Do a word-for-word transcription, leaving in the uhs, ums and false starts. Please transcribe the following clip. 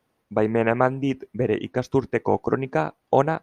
Baimena eman dit bere ikasturteko kronika ona